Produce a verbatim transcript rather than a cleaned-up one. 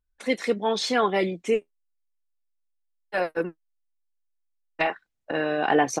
très, très branchée en réalité euh, euh, à la